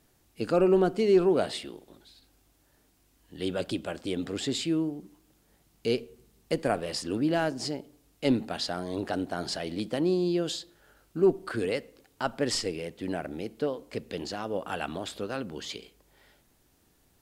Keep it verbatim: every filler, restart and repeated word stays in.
E caro lo matí de irrogacions. Leiva qui partia en processió e, a través lo vilatge, en passant en cantant sai litanios, lo curet ha perseguit un armeto che pensava alla mostra d'Albufera.